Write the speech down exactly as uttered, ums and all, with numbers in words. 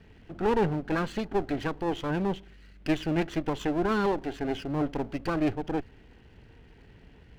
Folklore es un clásico que ya todos sabemos que es un éxito asegurado, que se le sumó el Tropical y es otro